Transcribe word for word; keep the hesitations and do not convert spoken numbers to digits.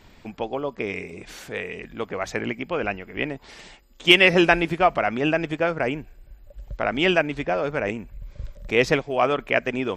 un poco lo que, eh, lo que va a ser el equipo del año que viene. ¿Quién es el damnificado? Para mí el damnificado es Brahim. Para mí el damnificado es Brahim, que es el jugador que ha tenido